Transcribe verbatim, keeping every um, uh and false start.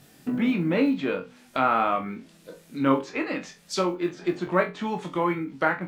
B major um, notes in it. So it's it's a great tool for going back and